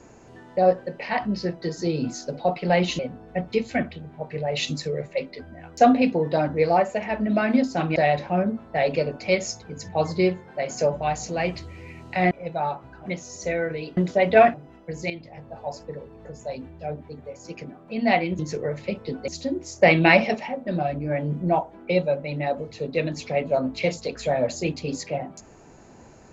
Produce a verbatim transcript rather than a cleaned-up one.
The patterns of disease, the population are different to the populations who are affected now. Some people don't realise they have pneumonia. Some stay at home, they get a test, it's positive, they self-isolate, and ever necessarily, and they don't present at the hospital because they don't think they're sick enough. In that instance that were affected, instance, they may have had pneumonia and not ever been able to demonstrate it on a chest X-ray or C T scan.